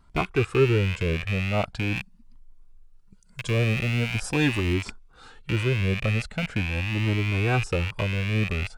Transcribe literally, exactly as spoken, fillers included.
Doctor further enjoined him not to join in any of the slaveries usually made by his countrymen, the men of Nyassa, on their neighbors.